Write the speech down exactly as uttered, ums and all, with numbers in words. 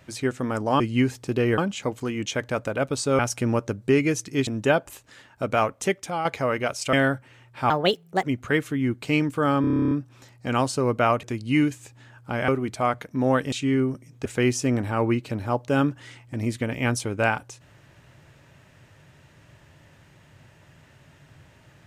I was here for my launch, the Youth Today launch. Hopefully you checked out that episode. Ask him what the biggest issue in depth about TikTok, how I got started there, how oh, wait, let me pray for you came from, and also about the youth. I we talk more issue they're facing and how we can help them, and he's going to answer that.